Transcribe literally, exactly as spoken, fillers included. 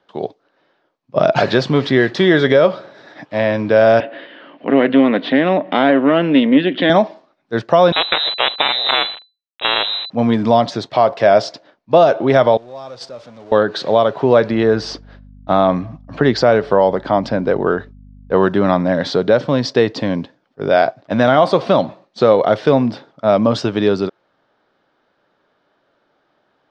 Cool. But I just moved here two years ago, and uh, what do I do on the channel? I run the music channel. There's probably when we launch this podcast, but we have a lot of stuff in the works, a lot of cool ideas. Um, I'm pretty excited for all the content that we're that we're doing on there. So definitely stay tuned for that. And then I also film. So I filmed uh, most of the videos that